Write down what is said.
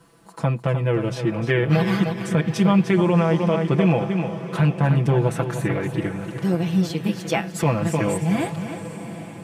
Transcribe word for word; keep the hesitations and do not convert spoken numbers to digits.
簡単になるらしいので、もうその一番手頃な iPad でも簡単に動画作成ができるようになる。動画編集できちゃう。そうなんですよ。